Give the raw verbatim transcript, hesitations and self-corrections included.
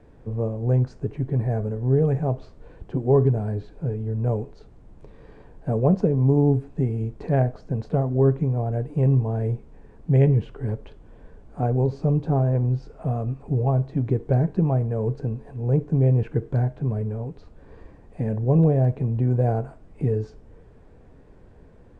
of uh, links that you can have, and it really helps to organize uh, your notes. Uh, once I move the text and start working on it in my manuscript, I will sometimes um, want to get back to my notes and, and link the manuscript back to my notes. And one way I can do that is